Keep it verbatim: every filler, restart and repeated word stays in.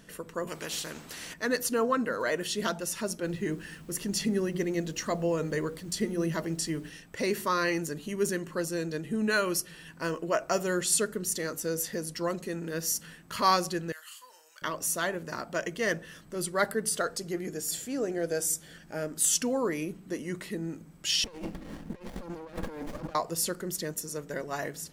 for prohibition. And it's no wonder, right? If she had this husband who was continually getting into trouble and they were continually having to pay fines and he was imprisoned and who knows um, what other circumstances his drunkenness caused in their home outside of that. But again, those records start to give you this feeling or this um, story that you can shape based on the records about the circumstances of their lives.